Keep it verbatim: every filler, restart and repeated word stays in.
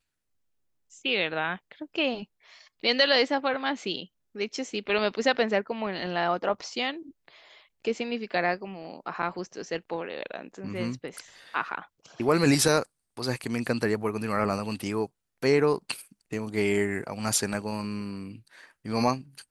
Sí, ¿verdad? Creo que viéndolo de esa forma, sí. De hecho, sí, pero me puse a pensar como en, en la otra opción, qué significará como, ajá, justo ser pobre, ¿verdad? Entonces, Ujú. pues, ajá. Igual, Melissa, pues es que me encantaría poder continuar hablando contigo, pero tengo que ir a una cena con mi mamá.